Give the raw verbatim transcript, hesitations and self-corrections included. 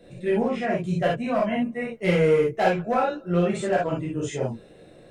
distribuya equitativamente eh, tal cual lo dice la Constitución.